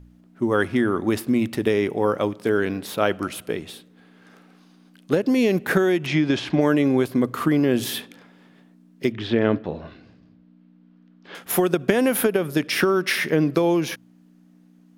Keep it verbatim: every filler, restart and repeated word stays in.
who are here with me today or out there in cyberspace. Let me encourage you this morning with Macrina's example. For the benefit of the church and those